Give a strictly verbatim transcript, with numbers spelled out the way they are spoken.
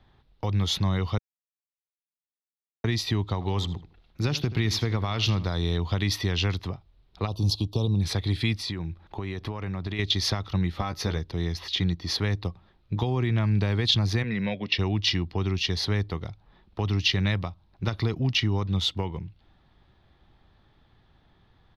odnosno Euharistiju kao gozbu. Zašto je prije svega važno da je Euharistija žrtva? Latinski termin sacrificium, koji je tvoren od riječi sacrum i facere, to jest činiti sveto, govori nam da je već na zemlji moguće ući u područje svetoga, područje neba, dakle ući u odnos s Bogom.